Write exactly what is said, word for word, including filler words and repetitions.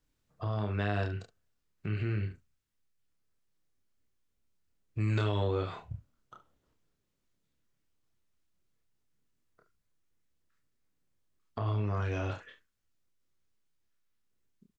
Oh man. Mm-hmm. No. Oh my God.